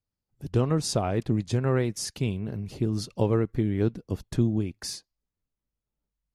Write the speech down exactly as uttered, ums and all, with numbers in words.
The donor site regenerates skin and heals over a period of two weeks.